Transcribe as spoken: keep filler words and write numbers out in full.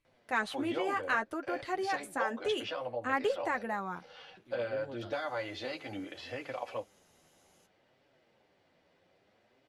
काश्मीर ᱨᱮᱭᱟᱜ ᱟᱛᱳ ᱴᱚᱴᱷᱟ ᱨᱮᱭᱟᱜ ᱥᱟᱱᱛᱤ ᱟᱹᱰᱤ ᱛᱟᱜᱲᱟᱣᱟ। Dus daar waar je zeker nu, zeker de afgelopen